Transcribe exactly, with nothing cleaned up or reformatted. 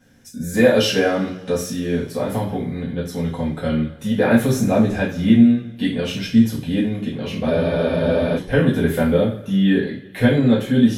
sehr erschweren, dass sie zu einfachen Punkten in der Zone kommen können. Die beeinflussen damit halt jeden gegnerischen Spielzug, jeden gegnerischen Ball. Perimeter Defender, die können natürlich